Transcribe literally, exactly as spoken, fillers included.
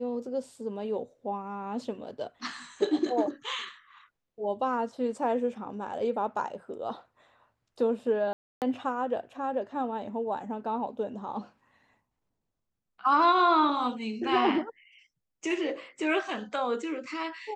哟，这个是什么有花什么的。然后我爸去菜市场买了一把百合，就是先插着插着，看完以后晚上刚好炖汤。哦，明白。就是就是很逗，就是他